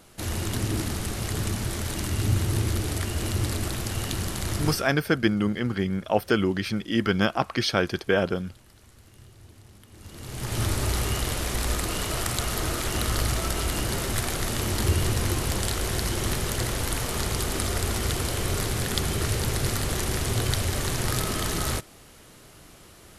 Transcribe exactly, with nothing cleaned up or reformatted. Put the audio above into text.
Muss eine Verbindung im Ring auf der logischen Ebene abgeschaltet werden.